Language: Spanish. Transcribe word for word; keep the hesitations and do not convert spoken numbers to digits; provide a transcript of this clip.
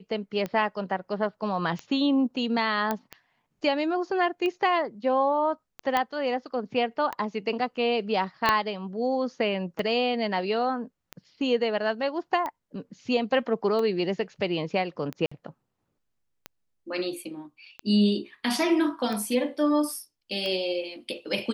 te empieza a contar cosas como más íntimas. Si a mí me gusta un artista, yo trato de ir a su concierto, así tenga que viajar en bus, en tren, en avión. Si de verdad me gusta, siempre procuro vivir esa experiencia del concierto. Buenísimo. Y allá hay unos conciertos, eh, que